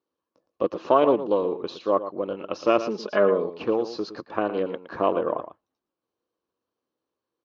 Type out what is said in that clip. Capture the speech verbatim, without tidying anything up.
But the final blow is struck when an assassin's arrow kills his companion Kalira.